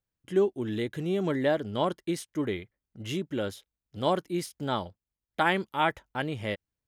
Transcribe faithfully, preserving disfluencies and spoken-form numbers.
तल्यो उल्लेखनीय म्हणल्यार north east today, जी प्लस, नॉर्थ ईस्ट नाव, टायम आठ आनी हेर.